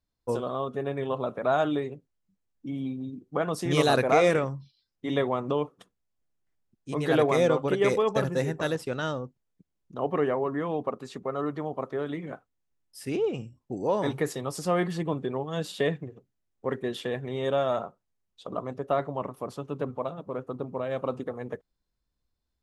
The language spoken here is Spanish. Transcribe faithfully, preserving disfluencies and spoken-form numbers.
Ok. Barcelona no tiene ni los laterales. Y bueno, sí, Ni los el laterales. arquero, Y Lewandowski. y ni el Aunque arquero, Lewandowski ya porque puede Ter Stegen está participar. lesionado. No, pero ya volvió, participó en el último partido de liga. Sí, El jugó. que sí no se sabe si continúa es Chesney, porque Chesney era, solamente estaba como refuerzo esta temporada, pero esta temporada ya prácticamente.